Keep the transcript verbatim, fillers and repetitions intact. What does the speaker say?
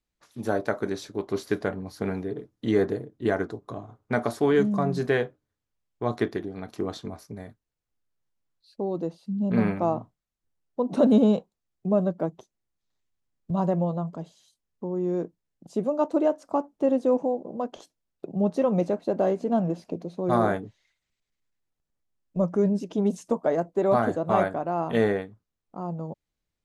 在宅で仕事してたりもするんで、家でやるとか、なんかそういう感うん。じで分けてるような気はしますね。そうですね、うなんか、ん。ほんとに、ま、なんか、きま、でもなんか、ひそういう自分が取り扱ってる情報、ま、きもちろんめちゃくちゃ大事なんですけど、そういうはい。ま、軍事機密とかやってるわけじゃないはいはい。から、ええ。あの